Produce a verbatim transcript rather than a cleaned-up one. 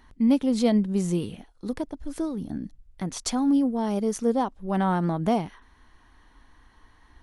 Negligent vizier, look at the pavilion, and tell me why it is lit up when I am not there.